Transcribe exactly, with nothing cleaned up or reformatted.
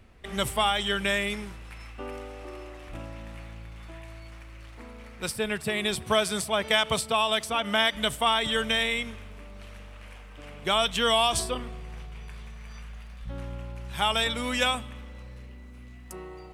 Magnify your name. Let's entertain his presence like apostolics. I magnify your name. God, you're awesome. Hallelujah.